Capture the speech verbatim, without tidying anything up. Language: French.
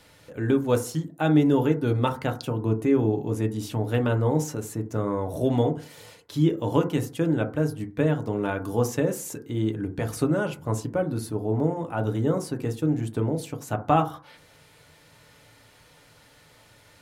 Le voici, Aménorrhée de Marc-Arthur Gauthier aux, aux éditions Rémanence. C'est un roman qui re-questionne la place du père dans la grossesse, et le personnage principal de ce roman, Adrien, se questionne justement sur sa part